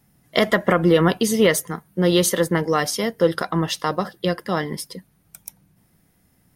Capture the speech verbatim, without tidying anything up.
Эта проблема известна, но есть разногласия только о масштабах и актуальности.